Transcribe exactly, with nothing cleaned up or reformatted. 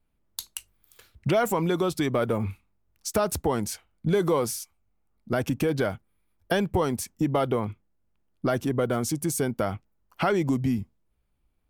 Drive from Lagos to Ibadan. Start point, Lagos, like Ikeja. End point, Ibadan, like Ibadan city center. How e go be?